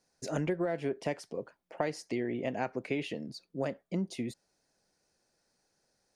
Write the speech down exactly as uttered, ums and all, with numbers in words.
His undergraduate textbook, "Price Theory and Applications", went into